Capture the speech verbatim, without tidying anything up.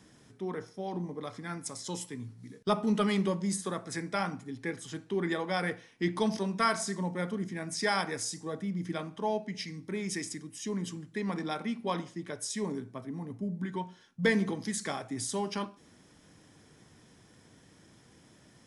Forum per la finanza sostenibile. L'appuntamento ha visto rappresentanti del terzo settore dialogare e confrontarsi con operatori finanziari, assicurativi, filantropici, imprese e istituzioni sul tema della riqualificazione del patrimonio pubblico, beni confiscati e social